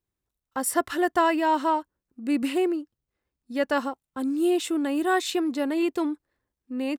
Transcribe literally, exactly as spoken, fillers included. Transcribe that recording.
असफलतायाः बिभेमि, यतः अन्येषु नैराश्यं जनयितुं नेच्छामि।